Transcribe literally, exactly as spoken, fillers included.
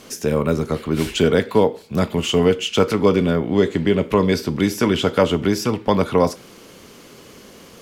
Evo, ne znam kako bi drugčije rekao, nakon što već četiri godine uvijek je bio na prvom mjestu Brisel i šta kaže Brisel, pa onda Hrvatska.